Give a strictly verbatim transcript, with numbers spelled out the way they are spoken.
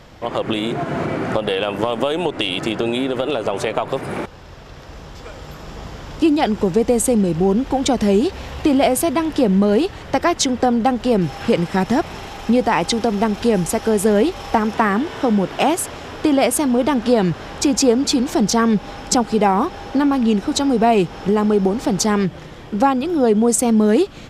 Nó hợp lý, còn để làm với một tỷ thì tôi nghĩ nó vẫn là dòng xe cao cấp. Ghi nhận của vê tê xê mười bốn cũng cho thấy tỷ lệ xe đăng kiểm mới tại các trung tâm đăng kiểm hiện khá thấp. Như tại trung tâm đăng kiểm xe cơ giới tám tám không một S, tỷ lệ xe mới đăng kiểm chỉ chiếm chín phần trăm, trong khi đó năm hai nghìn không trăm mười bảy là mười bốn phần trăm. Và những người mua xe mới